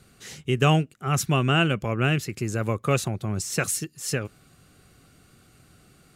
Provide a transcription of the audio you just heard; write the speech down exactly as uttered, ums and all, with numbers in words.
Et donc, en ce moment, le problème, c'est que les avocats sont un cerci... cer...